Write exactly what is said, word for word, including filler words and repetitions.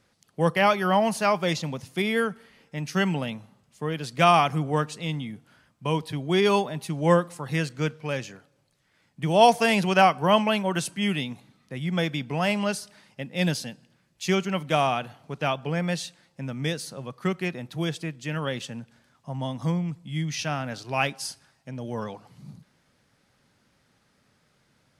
Work out your own salvation with fear and trembling, for it is God who works in you, both to will and to work for his good pleasure. Do all things without grumbling or disputing, that you may be blameless and innocent, children of God, without blemish in the midst of a crooked and twisted generation, among whom you shine as lights in the world.